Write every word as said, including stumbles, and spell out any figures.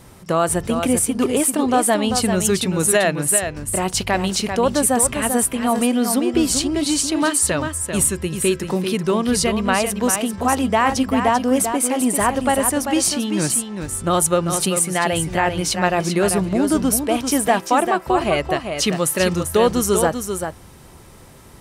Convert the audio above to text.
Dosa tem crescido estrondosamente nos últimos anos. Praticamente todas as casas têm ao menos um bichinho de estimação. Isso tem feito com que donos de animais busquem qualidade e cuidado especializado para seus bichinhos. Nós vamos te ensinar a entrar neste maravilhoso mundo dos pets da forma correta, te mostrando todos os